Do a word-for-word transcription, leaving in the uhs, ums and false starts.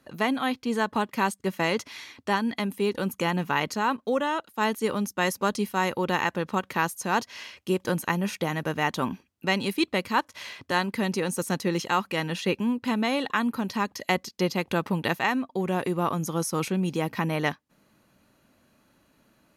Wenn euch dieser Podcast gefällt, dann empfehlt uns gerne weiter oder, falls ihr uns bei Spotify oder Apple Podcasts hört, gebt uns eine Sternebewertung. Wenn ihr Feedback habt, dann könnt ihr uns das natürlich auch gerne schicken, per Mail an kontakt at detektor punkt f m oder über unsere Social-Media-Kanäle.